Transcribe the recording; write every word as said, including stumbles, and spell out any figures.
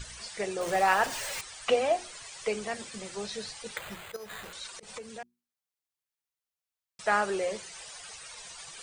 que lograr que tengan negocios exitosos, que tengan estables,